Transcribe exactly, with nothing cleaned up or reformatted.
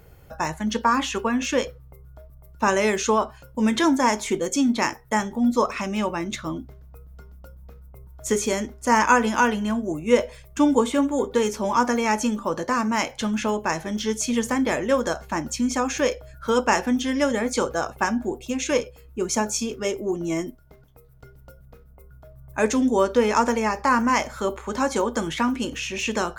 百分之八十 关税。法雷尔说，我们正在取得进展，但工作还没有完成。此前，在二零二零年五月，中国宣布对从澳大利亚进口的大麦征收 百分之七十三点六 的反倾销税和 百分之六点九 的反补贴税，有效期为五年。而中国对澳大利亚大麦和葡萄酒等商品实施的